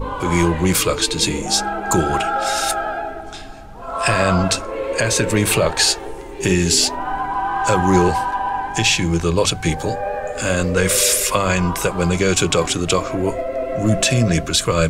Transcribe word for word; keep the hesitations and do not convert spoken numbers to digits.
Bacterial reflux disease, GORD. And acid reflux is a real issue with a lot of people, and they find that when they go to a doctor, the doctor will routinely prescribe